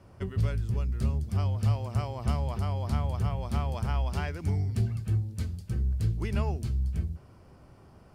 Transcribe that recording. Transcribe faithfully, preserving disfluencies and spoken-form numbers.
Everybody's wondering oh, how, how, how, how, how, how, how, how, how high the moon. We know